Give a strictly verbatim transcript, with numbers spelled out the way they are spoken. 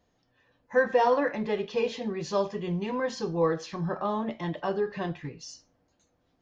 Her valor and dedication resulted in numerous awards from her own and other countries.